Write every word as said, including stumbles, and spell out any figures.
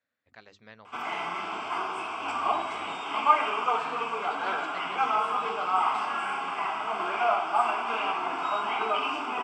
καλεσμένο.